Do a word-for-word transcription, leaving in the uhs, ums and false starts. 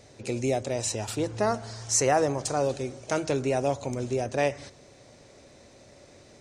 Que el día tres sea fiesta. Se ha demostrado que tanto el día dos como el día tres